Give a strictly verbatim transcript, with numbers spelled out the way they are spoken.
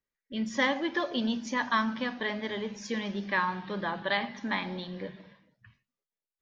In seguito inizia anche a prendere lezioni di canto da Brett Manning.